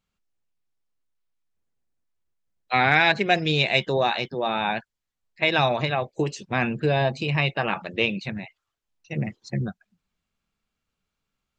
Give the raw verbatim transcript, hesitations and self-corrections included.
อ่าที่มันมีไอตัวไอตัวให้เราให้เราพุชมันเพื่อที่ให้ตลับมันเด้งใช่ไหมใช่ไหมใช่ไหม